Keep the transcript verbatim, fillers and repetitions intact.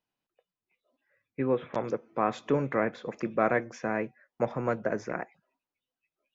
He was from the Pashtun tribes of the Barakzai Mohammedzai.